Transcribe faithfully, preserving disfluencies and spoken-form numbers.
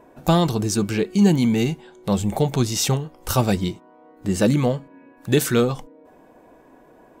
peindre des objets inanimés dans une composition travaillée, des aliments, des fleurs,